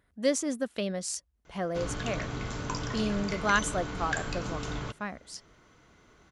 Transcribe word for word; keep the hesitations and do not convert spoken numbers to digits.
This is the famous Pele's hair, being the glass-like product of volcanic fires.